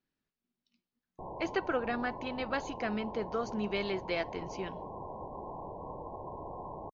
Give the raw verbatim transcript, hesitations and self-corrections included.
Este programa tiene básicamente dos niveles de atención.